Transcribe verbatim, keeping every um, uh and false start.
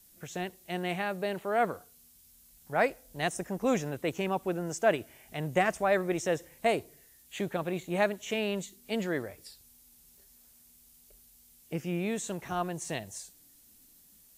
percent, and they have been forever, right? And that's the conclusion that they came up with in the study. And that's why everybody says, hey, shoe companies, you haven't changed injury rates. If you use some common sense,